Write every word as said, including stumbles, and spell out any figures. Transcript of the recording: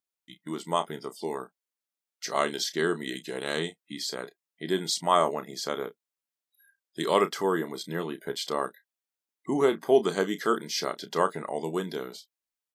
He was mopping the floor. "Trying to scare me again, eh?" he said. He didn't smile when he said it. The auditorium was nearly pitch dark. Who had pulled the heavy curtains shut to darken all the windows?